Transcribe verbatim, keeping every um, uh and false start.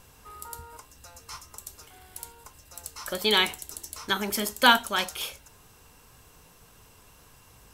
Because, you know, nothing says duck like